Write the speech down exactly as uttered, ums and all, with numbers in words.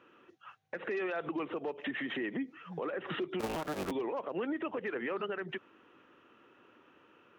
est-ce que yow yaa dugal sa bopp ci fichier bi wala est-ce que sa tur dugal waaw xam nga nit a ko ci def yow da nga dem ci